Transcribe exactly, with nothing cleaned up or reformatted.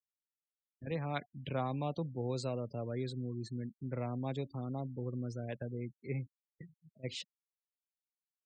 अरे हाँ, ड्रामा तो बहुत ज्यादा था भाई इस मूवीज में। ड्रामा जो था ना, बहुत मजा आया था देख के। एक्शन।